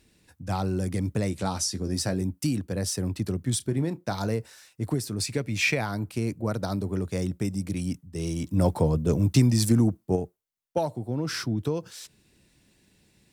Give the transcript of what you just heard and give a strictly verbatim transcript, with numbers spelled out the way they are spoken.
dal gameplay classico dei Silent Hill per essere un titolo più sperimentale, e questo lo si capisce anche guardando quello che è il pedigree dei No Code, un team di sviluppo poco conosciuto